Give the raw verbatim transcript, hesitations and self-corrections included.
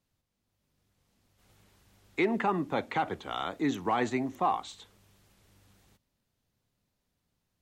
Income per capita is rising fast.